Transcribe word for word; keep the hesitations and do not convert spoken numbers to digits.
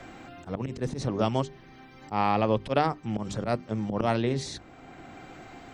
A la una y trece saludamos a la doctora Montserrat Morales,